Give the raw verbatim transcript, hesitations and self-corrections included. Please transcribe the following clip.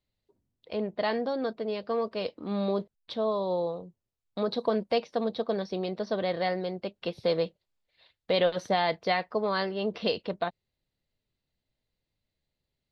entrando no tenía como que mucho, mucho contexto, mucho conocimiento sobre realmente qué se ve. Pero, o sea, ya como alguien que, que